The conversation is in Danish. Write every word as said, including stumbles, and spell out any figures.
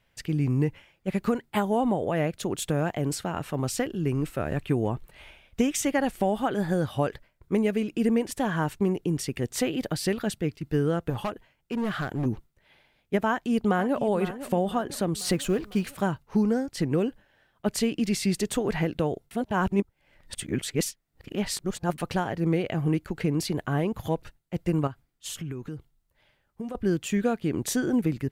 lignende. Jeg kan kun ærge mig over, at jeg ikke tog et større ansvar for mig selv længe før jeg gjorde. Det er ikke sikkert, at forholdet havde holdt, men jeg ville i det mindste have haft min integritet og selvrespekt i bedre behold, end jeg har nu. Jeg var i et mangeårigt forhold, som seksuelt gik fra hundrede til nul, og til i de sidste to og et halvt år. Nu snart forklarede det med, at hun ikke kunne kende sin egen krop, at den var slukket. Hun var blevet tykkere gennem tiden, hvilket